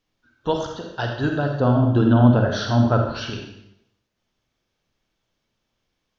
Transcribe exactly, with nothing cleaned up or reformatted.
Porte à deux battants donnant dans la chambre à coucher.